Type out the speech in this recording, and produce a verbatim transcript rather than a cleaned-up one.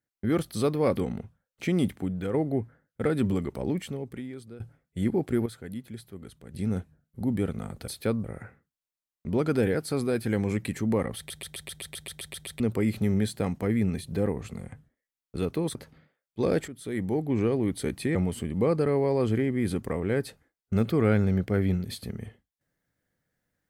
верст за два дому, чинить путь-дорогу ради благополучного приезда его превосходительства господина губернатора. Благодарят создателя мужики чубаровские по ихним местам повинность дорожная. Зато плачутся и Богу жалуются те, кому судьба даровала жребий заправлять натуральными повинностями.